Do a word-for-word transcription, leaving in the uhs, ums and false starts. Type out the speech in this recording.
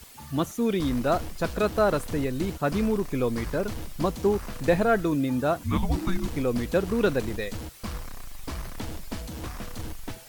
ಮಸ್ಸೂರಿಯಿಂದ ಚಕ್ರತಾ ರಸ್ತೆಯಲ್ಲಿ ಹದಿಮೂರು ಕಿಲೋಮೀಟರ್ ಮತ್ತು ಡೆಹ್ರಾಡೂನ್ನಿಂದ ನಲವತ್ತೈದು ಕಿಲೋಮೀಟರ್ ದೂರದಲ್ಲಿದೆ.